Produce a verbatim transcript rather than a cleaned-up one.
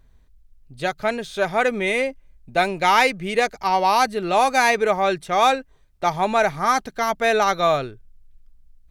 जखन शहरमे दंगाइ भीड़क आवाज लग आबि रहल छल तऽ हमर हाथ काँपय लागल।